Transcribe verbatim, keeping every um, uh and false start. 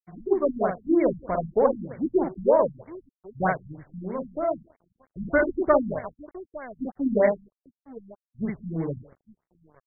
Diplomatias para todos os povos da dissimulação. Então, o que é dissimulação?